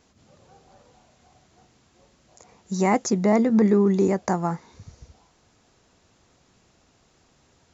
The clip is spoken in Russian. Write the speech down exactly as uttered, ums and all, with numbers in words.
я тебя люблю летова